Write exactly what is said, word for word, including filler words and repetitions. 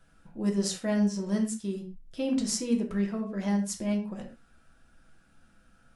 with his friend Zelensky, came to see the Prigozhin's banquet.